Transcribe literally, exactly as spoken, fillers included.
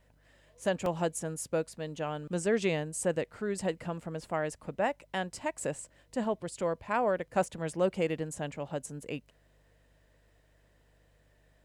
Central Hudson spokesman John Mazurjian said that crews had come from as far as Quebec and Texas to help restore power to customers located in Central Hudson's eight